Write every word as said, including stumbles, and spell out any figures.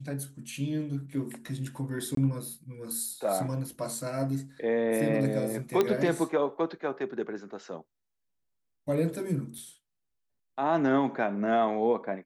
está discutindo, que, eu- que a gente conversou numas, numas Tá. semanas passadas, tema daquelas É, Quanto tempo que integrais. é, o- quanto que é o tempo de apresentação? Quarenta minutos. Ah, não, cara, não, ô, cara.